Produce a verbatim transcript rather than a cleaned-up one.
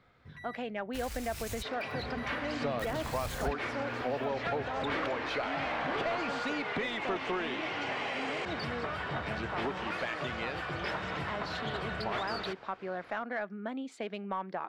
Okay, now we opened up with a short clip from Trinity. Yes. Cross court, Caldwell Pope three-point shot. K C P for three. Rookie backing in. As she is the wildly popular founder of money saving mom dot com.